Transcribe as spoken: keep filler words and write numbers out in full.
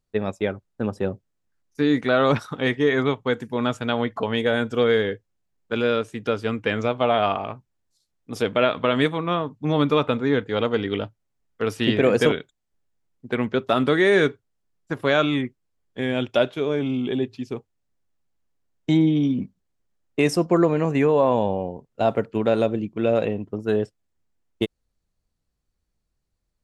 demasiado, demasiado. Sí, claro, es que eso fue tipo una escena muy cómica dentro de, de la situación tensa para, no sé, para, para mí fue uno- un momento bastante divertido de la película. Pero Sí, sí, pero eso, inter- interrumpió tanto que se fue al, eh, al tacho el, el hechizo. y eso por lo menos dio a la apertura de la película, entonces